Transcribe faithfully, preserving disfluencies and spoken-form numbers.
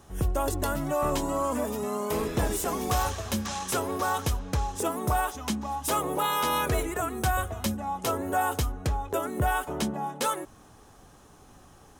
Touchdown, no. Shongwa, shongwa, shongwa, shongwa, me donda, donda, donda, donda.